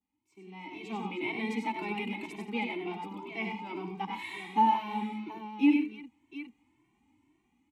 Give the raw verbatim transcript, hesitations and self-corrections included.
isommin. Ennen sitä kaikennäköistä pienempää tullut tehtyä, mutta ää, ir, ir,